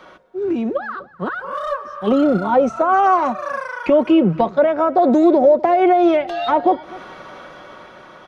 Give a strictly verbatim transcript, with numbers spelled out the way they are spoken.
अली भाई साहब, क्योंकि बकरे का तो दूध होता ही नहीं है, आपको